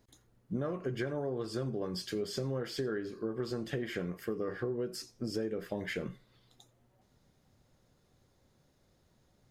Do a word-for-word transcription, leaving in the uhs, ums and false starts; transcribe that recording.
Note a general resemblance to a similar series representation for the Hurwitz zeta function.